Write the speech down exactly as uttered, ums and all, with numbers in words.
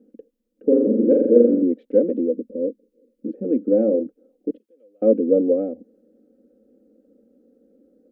Toward the extremity of the park was hilly ground, which had been allowed to run wild.